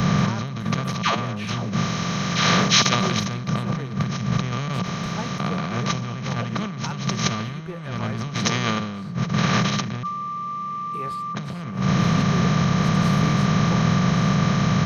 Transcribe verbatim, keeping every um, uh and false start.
Erstens,